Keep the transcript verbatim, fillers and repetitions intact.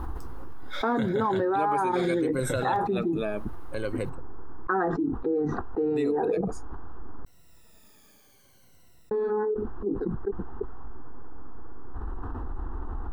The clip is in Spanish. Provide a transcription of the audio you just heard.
Ah, no, me va no, pues, a... No, pues la, ah, sí, la, sí. La, el objeto. Ah, sí, este... Digo, a ver.